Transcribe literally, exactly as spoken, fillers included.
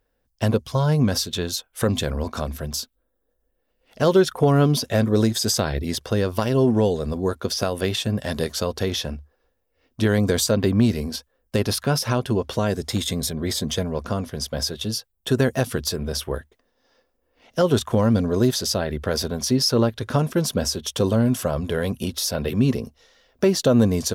and applying messages from General Conference. Elders' quorums and relief societies play a vital role in the work of salvation and exaltation. During their Sunday meetings, they discuss how to apply the teachings in recent General Conference messages to their efforts in this work. Elders' Quorum and Relief Society presidencies select a conference message to learn from during each Sunday meeting, based on the needs